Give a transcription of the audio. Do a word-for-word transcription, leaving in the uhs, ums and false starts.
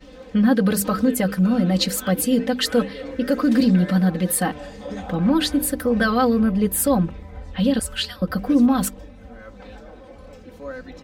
Надо бы распахнуть окно, иначе вспотею так, что никакой грим не понадобится. Помощница колдовала над лицом, а я размышляла, какую маску.